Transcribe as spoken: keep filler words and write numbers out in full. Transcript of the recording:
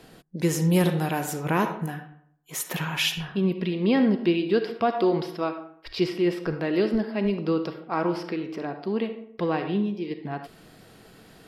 безмерно развратно и страшно. И непременно перейдет в потомство в числе скандалезных анекдотов о русской литературе в половине девятнадцатого.